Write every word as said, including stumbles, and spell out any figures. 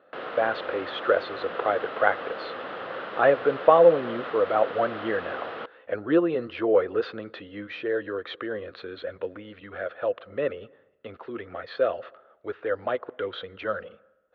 fast-paced stresses of private practice. I have been following you for about one year now, and really enjoy listening to you share your experiences and believe you have helped many, including myself, with their microdosing journey.